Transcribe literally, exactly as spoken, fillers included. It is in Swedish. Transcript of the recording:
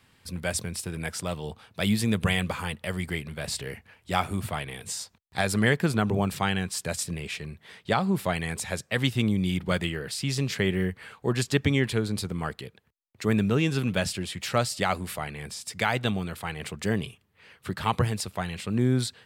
investments to the next level by using the brand behind every great investor, Yahoo Finance. As America's number one finance destination, Yahoo Finance has everything you need, whether you're a seasoned trader or just dipping your toes into the market. Join the millions of investors who trust Yahoo Finance to guide them on their financial journey. For comprehensive financial news,